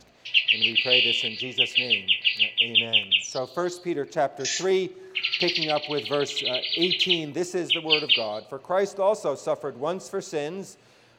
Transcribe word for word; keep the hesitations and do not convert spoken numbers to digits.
And we pray this in Jesus' name. Amen. So First Peter chapter three, picking up with verse uh, eighteen, this is the word of God. For Christ also suffered once for sins,